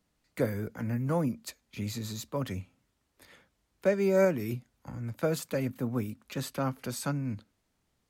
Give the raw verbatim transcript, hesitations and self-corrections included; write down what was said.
go and anoint Jesus' body. Very early on the first day of the week, just after sunrise,